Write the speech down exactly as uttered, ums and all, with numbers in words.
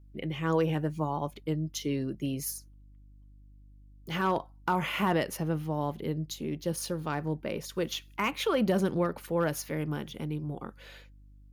and how we have evolved into these, how our habits have evolved into just survival based, which actually doesn't work for us very much anymore.